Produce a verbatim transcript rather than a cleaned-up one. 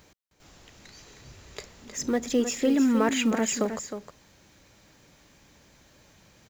смотреть фильм марш бросок